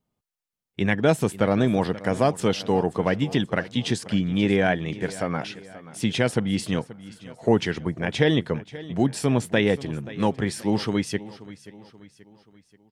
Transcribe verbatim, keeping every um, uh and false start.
Иногда со стороны может казаться, что руководитель практически нереальный персонаж. Сейчас объясню. Хочешь быть начальником? Будь самостоятельным, но прислушивайся к...